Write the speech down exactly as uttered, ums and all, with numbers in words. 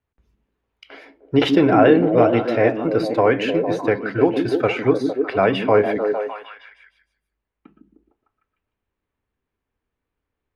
Nicht in allen Varietäten des Deutschen ist der Glotisverschluss gleich häufig.